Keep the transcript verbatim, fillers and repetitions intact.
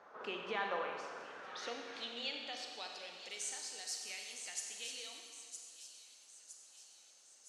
que ya lo es. Son quinientas cuatro empresas las que hay en Castilla y León